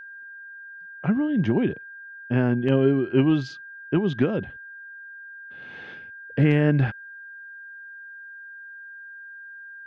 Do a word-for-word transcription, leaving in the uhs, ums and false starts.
I really enjoyed it. And, you know, it, it was, it was good. And